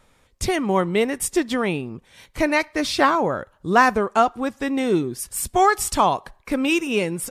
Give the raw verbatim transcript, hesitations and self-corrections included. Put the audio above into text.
ten more minutes to dream. Connect the shower. Lather up with the news, sports talk, comedians,